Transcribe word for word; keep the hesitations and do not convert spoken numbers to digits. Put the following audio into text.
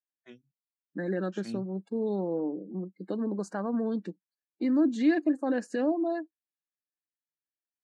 sim, né, ele era uma pessoa sim. muito que todo mundo gostava muito. E no dia que ele faleceu, né